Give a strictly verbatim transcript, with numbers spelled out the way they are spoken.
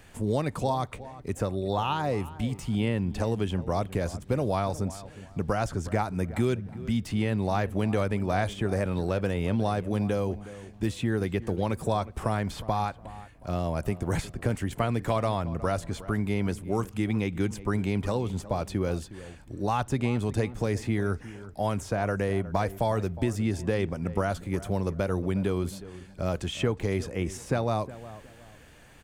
One o'clock, it's a live B T N television broadcast. It's been a while since Nebraska's gotten the good B T N live window. I think last year they had an eleven a.m. live window. This year they get the one o'clock prime spot. Uh, I think the rest of the country's finally caught on. Nebraska spring game is worth giving a good spring game television spot to, as lots of games will take place here on Saturday. By far the busiest day, but Nebraska gets one of the better windows uh, to showcase a sellout